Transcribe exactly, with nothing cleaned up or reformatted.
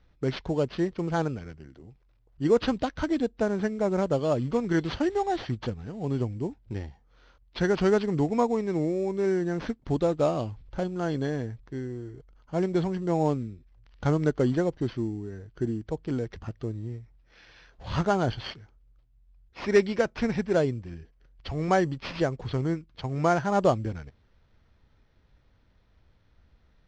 멕시코같이 좀 사는 나라들도. 이거 참 딱하게 됐다는 생각을 하다가 이건 그래도 설명할 수 있잖아요. 어느 정도? 네. 제가 저희가 지금 녹음하고 있는 오늘 그냥 슥 보다가 타임라인에 그 한림대 성심병원 감염내과 이재갑 교수의 글이 떴길래 이렇게 봤더니 화가 나셨어요. 쓰레기 같은 헤드라인들. 정말 미치지 않고서는 정말 하나도 안 변하네.